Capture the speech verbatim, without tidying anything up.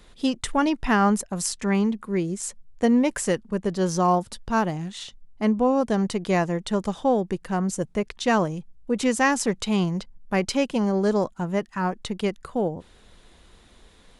Heat twenty pounds of strained grease, then mix it with the dissolved potash, and boil them together till the whole becomes a thick jelly, which is ascertained by taking a little of it out to get cold.